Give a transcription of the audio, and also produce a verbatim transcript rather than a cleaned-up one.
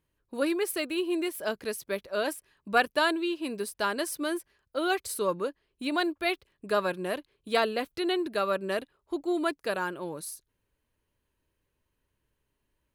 وُہِمہِ صٔدی ہِنٛدِس ٲخرس پیٚٹھ ٲس برطانوی ہِنٛدُستانس منٛز ٲٹھ صوبہٕ یِمن پیٚٹھ گورنر یا لیٚفٹیٚننٛٹ گورنر حُکوٗمت کران اوس۔